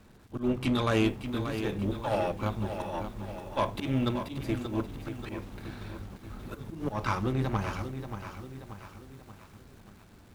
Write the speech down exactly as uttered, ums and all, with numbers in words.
คุณลุงกินอะไรกินอะไรหมูกรอบครับหมูกรอบกรอบจิ้มน้ำจิ้มซีฟู้ดคุณหมอถามเรื่องนี้ทำไมครับเรื่องนี้ทำไมครับ